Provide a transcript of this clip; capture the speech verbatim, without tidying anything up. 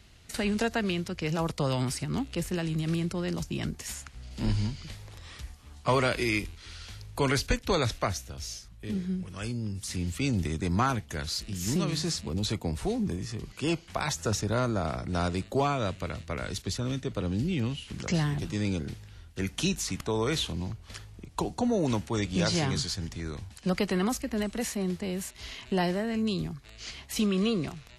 Hay un tratamiento que es la ortodoncia, ¿no? Que es el alineamiento de los dientes. Uh-huh. Ahora, eh, con respecto a las pastas, eh, uh-huh. bueno, hay un sinfín de, de marcas y sí. uno a veces, bueno, se confunde, dice, ¿qué pasta será la, la adecuada para, para, especialmente para mis niños, claro. que tienen el, el kits y todo eso, ¿no? ¿Cómo uno puede guiarse ya. en ese sentido? Lo que tenemos que tener presente es la edad del niño. Si mi niño